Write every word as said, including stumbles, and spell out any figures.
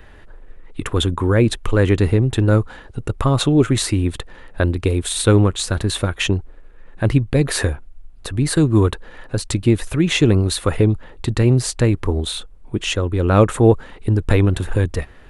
It was a great pleasure to him to know that the parcel was received and gave so much satisfaction, and he begs her to be so good as to give three shillings for him to Dame Staples, which shall be allowed for in the payment of her debt.